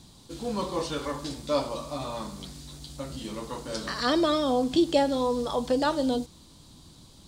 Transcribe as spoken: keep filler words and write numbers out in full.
Como é que você racontava aqui, no café? Ah, ma, on kika on, on penava no